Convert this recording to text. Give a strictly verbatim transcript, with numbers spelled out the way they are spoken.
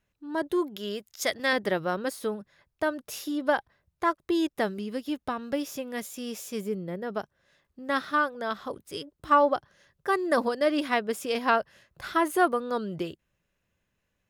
ꯃꯗꯨꯒꯤ ꯆꯠꯅꯗ꯭ꯔꯕ ꯑꯃꯁꯨꯡ ꯇꯝꯊꯤꯕ ꯇꯥꯛꯄꯤ ꯇꯝꯕꯤꯕꯒꯤ ꯄꯥꯝꯕꯩꯁꯤꯡ ꯑꯁꯤ ꯁꯤꯖꯤꯟꯅꯅꯕ ꯅꯍꯥꯛꯅ ꯍꯧꯖꯤꯛ ꯐꯥꯎꯕ ꯀꯟꯅ ꯍꯣꯠꯅꯔꯤ ꯍꯥꯏꯕꯁꯤ ꯑꯩꯍꯥꯛ ꯊꯥꯖꯕ ꯉꯝꯗꯦ ꯫